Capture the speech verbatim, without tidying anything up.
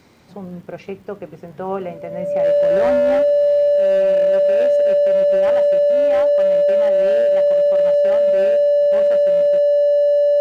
Es un proyecto que presentó la Intendencia de Colonia, eh, lo que es este, mitigar la sequía con el tema de la conformación de pozos en